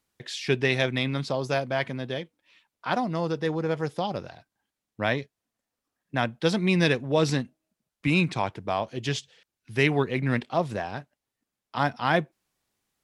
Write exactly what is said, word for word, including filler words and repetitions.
should they have named themselves that back in the day? I don't know that they would have ever thought of that. Right now, it doesn't mean that it wasn't being talked about. It just, they were ignorant of that. I, I